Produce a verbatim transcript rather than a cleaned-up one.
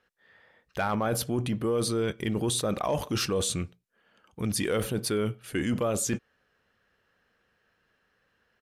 Damals wurde die Börse in Russland auch geschlossen und sie öffnete für über siebzig